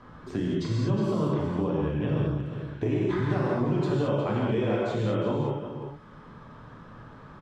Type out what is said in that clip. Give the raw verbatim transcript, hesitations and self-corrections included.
이 진정성을 공부하려면 내일 당장 오늘 찾아와 아니면 내일 아침이라도